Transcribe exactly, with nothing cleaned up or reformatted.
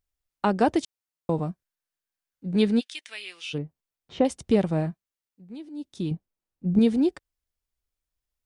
Агата Чехова. Дневники твоей лжи. Часть первая. Дневники. Дневник